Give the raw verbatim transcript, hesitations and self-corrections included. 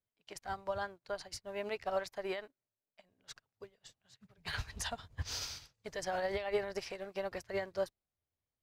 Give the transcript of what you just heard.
y que estaban volando todas a seis de noviembre y que ahora estarían en los capullos, no sé por qué lo pensaba. Y entonces ahora llegarían y nos dijeron que no, que estarían todas